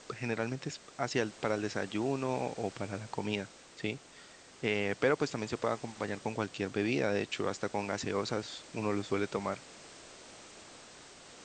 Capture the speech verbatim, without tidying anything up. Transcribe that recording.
generalmente es hacia el, para el desayuno o para la comida, ¿sí? Eh, pero pues también se puede acompañar con cualquier bebida, de hecho, hasta con gaseosas uno lo suele tomar.